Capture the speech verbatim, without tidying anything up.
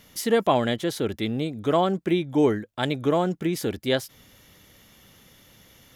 तिसऱ्या पांवड्याच्या सर्तींनी ग्रॉन प्री गोल्ड आनी ग्रॉन प्री सर्ती आसतात.